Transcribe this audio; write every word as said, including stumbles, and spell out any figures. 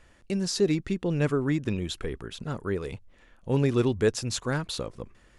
In the city, people never read the newspapers, not really. Only little bits and scraps of them.